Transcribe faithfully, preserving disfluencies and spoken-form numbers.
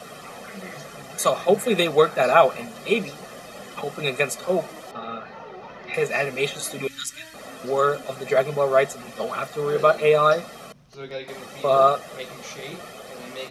So hopefully they work that out, and maybe, hoping against hope, uh, his animation studio does get more of the Dragon Ball rights and we don't have to worry about A I. So we gotta give him a feeder, but, make him shape, and then make